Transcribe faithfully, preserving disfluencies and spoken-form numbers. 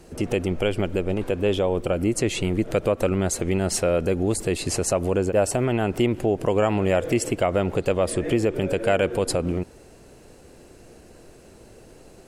Tite din prejmeri devenite deja o tradiție și invit pe toată lumea să vină să deguste și să savureze. De asemenea, în timpul programului artistic avem câteva surprize, printre care pot să